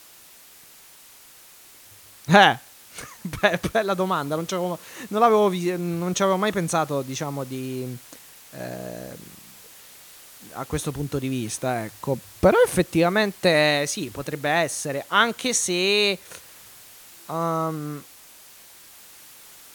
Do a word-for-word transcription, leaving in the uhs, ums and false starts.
Eh, beh, bella domanda, non c'avevo non l'avevo vi non ci avevo mai pensato, diciamo, di ehm, a questo punto di vista, ecco. Però effettivamente sì, potrebbe essere, anche se um,